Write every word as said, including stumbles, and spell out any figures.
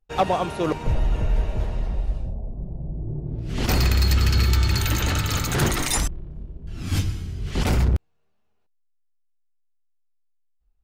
amo am solo.